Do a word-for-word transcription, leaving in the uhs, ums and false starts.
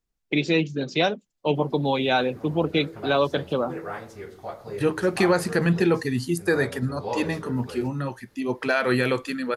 crisis existencial o por comodidades. ¿Tú por qué lado crees que va? Yo creo que básicamente lo que dijiste de que no tienen como que un objetivo claro, ya lo tienen